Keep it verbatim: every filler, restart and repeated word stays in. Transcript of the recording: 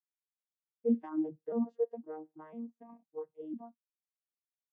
They founded those with a growth mindset were able